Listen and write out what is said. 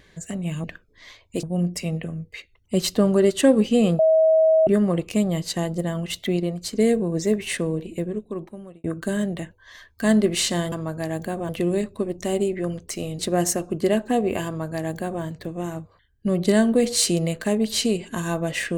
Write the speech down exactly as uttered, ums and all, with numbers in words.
omutindo mubi. Ekitongore ky'obuhingi by'omuri Kenya kyagira ngu kitwire nikireebuuza ebicoori ebirikuruga omuri Uganda kandi bishanga amagara g'abantu ku bitari by'omutindo kibaasa kugira akabi aha magara g'abantu baabo. Noogira ngu eki kiine kabi ki aha bashuubuzi?